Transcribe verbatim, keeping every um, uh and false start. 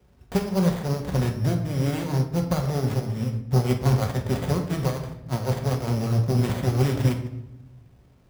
Quelle relation entre les deux billets on peut parler aujourd'hui? Pour répondre à cette question, plus bas, en recevant dans le locaux M. Olivier